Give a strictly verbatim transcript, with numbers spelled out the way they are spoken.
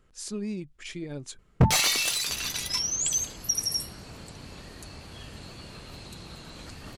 Sleep, she answered.